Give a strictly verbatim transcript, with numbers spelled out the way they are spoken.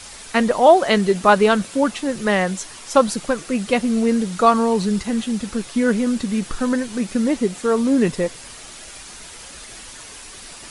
and all ended by the unfortunate man's subsequently getting wind of Goneril's intention to procure him to be permanently committed for a lunatic.